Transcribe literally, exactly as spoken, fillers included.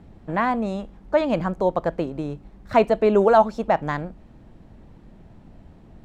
หน้านี้ก็ยังเห็นทำตัวปกติดีใครจะไปรู้เราเขาคิดแบบนั้น